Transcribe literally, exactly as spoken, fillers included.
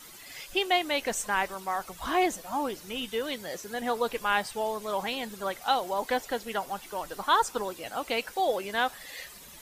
He may make a snide remark of, why is it always me doing this? And then he'll look at my swollen little hands and be like, oh, well, that's because we don't want you going to the hospital again. Okay, cool, you know?